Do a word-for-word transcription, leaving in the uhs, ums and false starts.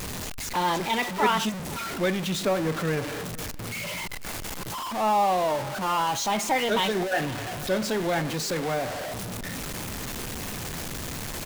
Um, and across... Where did, you, where did you start your career? Oh, gosh. I started Don't my... Don't say when. Don't say when, just say where.